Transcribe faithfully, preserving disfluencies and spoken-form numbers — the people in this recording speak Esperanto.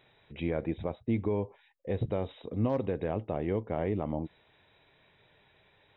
Ĝia disvastigo estas norde de Altajo kaj la Mongolio.